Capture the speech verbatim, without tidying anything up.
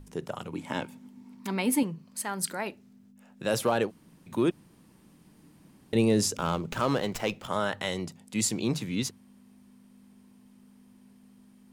the data we have. Amazing. Sounds great. That's right. It good. Letting us um, come and take part and do some interviews.